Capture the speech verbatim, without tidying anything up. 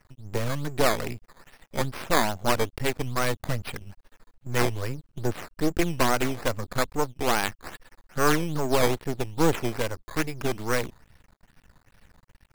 down the gully and saw what had taken my attention, namely, the stooping bodies of a couple of blacks hurrying away through the bushes at a pretty good rate.